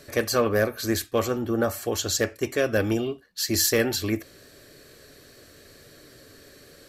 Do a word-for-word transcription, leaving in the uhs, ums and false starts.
Aquests albergs disposen d'una fossa sèptica de mil sis-cents litres.